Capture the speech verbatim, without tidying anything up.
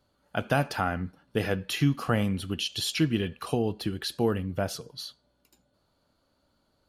At that time, they had two cranes which distributed coal to exporting vessels.